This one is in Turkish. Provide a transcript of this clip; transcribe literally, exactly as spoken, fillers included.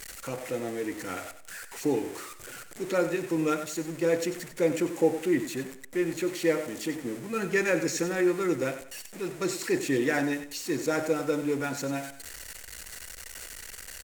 Kaptan Amerika, Hulk. Bu tarz yapımlar işte bu gerçeklikten çok koptuğu için beni çok şey yapmıyor, çekmiyor. Bunların genelde senaryoları da biraz basit kaçıyor. Yani işte zaten adam diyor ben sana